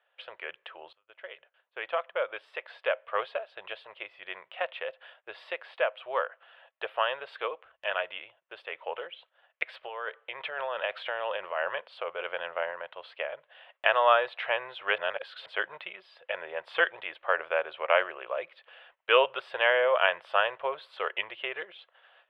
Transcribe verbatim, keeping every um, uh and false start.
some good tools of the trade. So he talked about this six-step process, and just in case you didn't catch it, the six steps were: define the scope and I D the stakeholders, explore internal and external environments, so a bit of an environmental scan, analyze trends, risks, and uncertainties, and the uncertainties part of that is what I really liked, build the scenario and signposts or indicators,